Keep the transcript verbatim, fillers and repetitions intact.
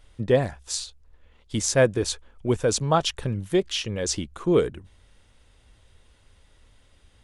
deaths. He said this with as much conviction as he could.